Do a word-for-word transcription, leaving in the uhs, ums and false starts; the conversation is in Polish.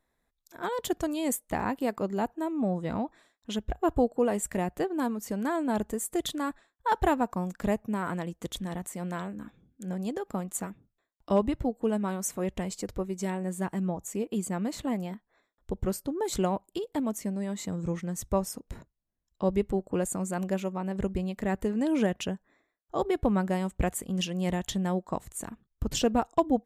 Ale czy to nie jest tak, jak od lat nam mówią, że prawa półkula jest kreatywna, emocjonalna, artystyczna, a prawa konkretna, analityczna, racjonalna? No nie do końca. Obie półkule mają swoje części odpowiedzialne za emocje i za myślenie. Po prostu myślą i emocjonują się w różny sposób. Obie półkule są zaangażowane w robienie kreatywnych rzeczy. Obie pomagają w pracy inżyniera czy naukowca. Potrzeba obu